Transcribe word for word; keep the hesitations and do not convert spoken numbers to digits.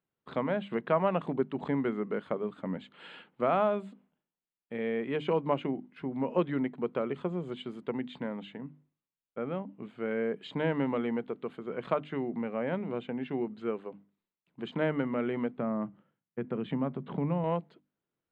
חמש, וכמה אנחנו בטוחים בזה ב-אחד עד חמש. ואז אה, יש עוד משהו שהוא מאוד יוניק בתהליך הזה, זה שזה תמיד שני אנשים, בסדר? ושניהם ממלאים את הטופס הזה, אחד שהוא מראיין והשני שהוא אובזרבר. ושניהם ממלאים את, ה, את הרשימת התכונות,